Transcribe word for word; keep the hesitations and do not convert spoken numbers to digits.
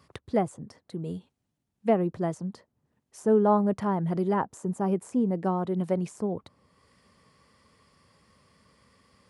pleasant to me, very pleasant. So long a time had elapsed since I had seen a garden of any sort.